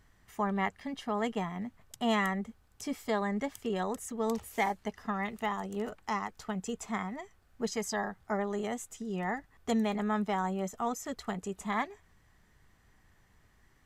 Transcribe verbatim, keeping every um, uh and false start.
Format Control again, and to fill in the fields, we'll set the current value at twenty ten, which is our earliest year. The minimum value is also twenty ten.